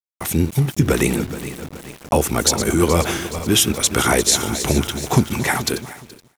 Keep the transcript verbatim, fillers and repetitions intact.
und Überlingen. Aufmerksame Hörer wissen das bereits vom Punkt Kundenkarte.